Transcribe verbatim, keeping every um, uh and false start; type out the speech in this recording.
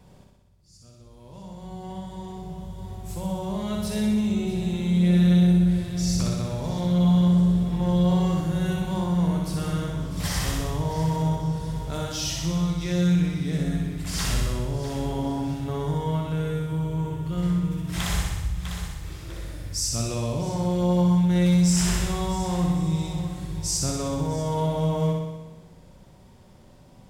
سلام ای سیاهی سلام